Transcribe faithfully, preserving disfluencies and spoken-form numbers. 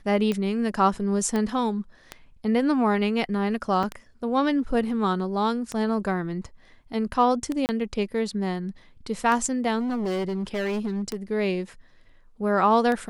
That evening the coffin was sent home, and in the morning at nine o'clock the woman put him on a long flannel garment, and called to the undertaker's men to fasten down the lid and carry him to the grave, where all their friends